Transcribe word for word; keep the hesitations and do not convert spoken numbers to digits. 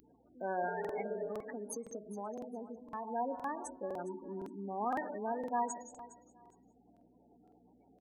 uh, and it will consist of more than twenty-five lullabies. There are more lullabies